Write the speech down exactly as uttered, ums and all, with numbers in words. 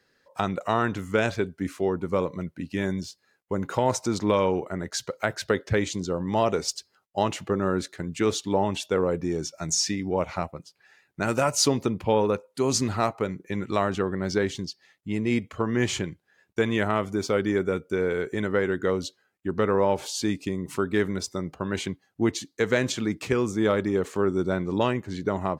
and aren't vetted before development begins. When cost is low and expe- expectations are modest, entrepreneurs can just launch their ideas and see what happens. Now, that's something, Paul, that doesn't happen in large organizations. You need permission. Then you have this idea that the innovator goes, you're better off seeking forgiveness than permission, which eventually kills the idea further down the line because you don't have